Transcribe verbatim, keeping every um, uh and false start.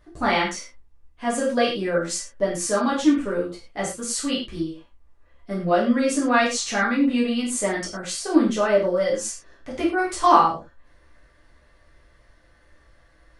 The plant has of late years been so much improved as the sweet pea, and one reason why its charming beauty and scent are so enjoyable is that they grow tall.